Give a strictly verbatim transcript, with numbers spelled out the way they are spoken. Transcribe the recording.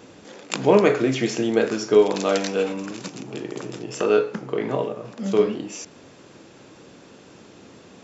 one of my colleagues recently met this girl online, then they, they started going out lah. Mm-hmm. So he's